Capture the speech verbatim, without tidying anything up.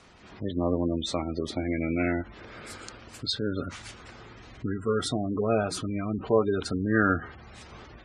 Here's another one of them signs that was hanging in there. This here's a reverse on glass. When you unplug it, it's a mirror.